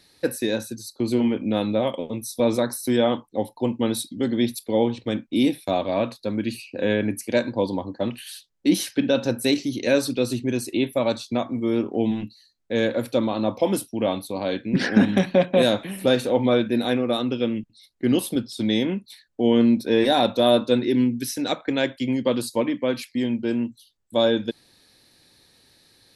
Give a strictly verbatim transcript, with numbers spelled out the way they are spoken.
jetzt die erste Diskussion miteinander. Und zwar sagst du ja, aufgrund meines Übergewichts brauche ich mein E-Fahrrad, damit ich äh, eine Zigarettenpause machen kann. Ich bin da tatsächlich eher so, dass ich mir das E-Fahrrad schnappen will, um äh, öfter mal an der Pommesbude anzuhalten, um ja, vielleicht auch mal den einen oder anderen Genuss mitzunehmen. Und äh, ja, da dann eben ein bisschen abgeneigt gegenüber des Volleyballspielen bin, weil